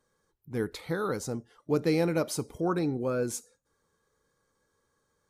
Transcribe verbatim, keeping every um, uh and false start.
their terrorism. What they ended up supporting was